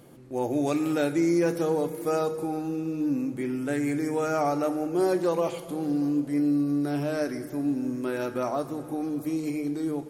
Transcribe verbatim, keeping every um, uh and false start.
وهو الذي يتوفاكم بالليل ويعلم ما جرحتم بالنهار ثم يبعثكم فيه ليقضي